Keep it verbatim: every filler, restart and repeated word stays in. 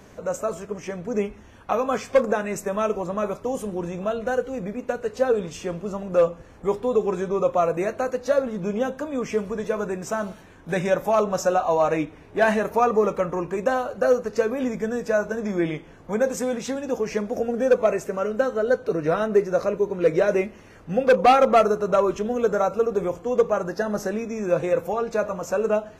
داستا سو کوم شیمپو دی هغه ما شپږ دانې استعمال کو زما وختو سم ګورځي مالدار ته بیبي تا ته چا ویل شیمپو زموږ د وختو د ګورځېدو د پاره دی تا ته چا ویل دنیا کم یو شیمپو دی چې د انسان د هیر فال مسله اواري یا هیر فال بوله کنټرول کوي دا د ته چا ویل دي کنه چا ته نه دی ویلي ونه ته ویل شي نه خو شیمپو کوم د لپاره استعمالون دا غلط رجحان دی چې د خلکو کوم لګیا دی مونږ بار بار د تداوی چې مونږ له دراتلو د وختو د پاره د چا مسلې دي د هیر فال چاته مسله ده